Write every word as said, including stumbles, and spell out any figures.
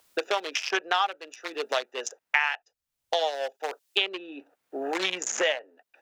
The filming should not have been treated like this at all for any reason.